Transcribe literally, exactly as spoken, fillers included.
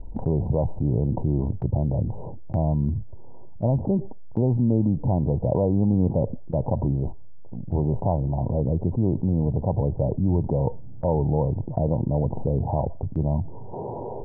to thrust you into dependence. Um, and I think there's maybe times like that, right? You're meeting with that, that couple you were just talking about, right? Like if you're meeting with a couple like that, you would go, oh Lord, I don't know what to say, help, you know?